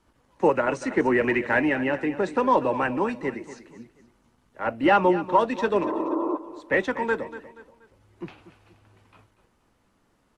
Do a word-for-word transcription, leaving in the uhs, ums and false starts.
Può darsi che voi americani amiate in questo modo, ma noi tedeschi abbiamo un codice d'onore, specie con le donne.